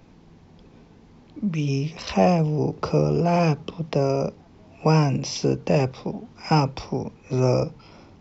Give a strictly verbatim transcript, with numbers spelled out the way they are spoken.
比海乌克兰布的万斯代普阿普热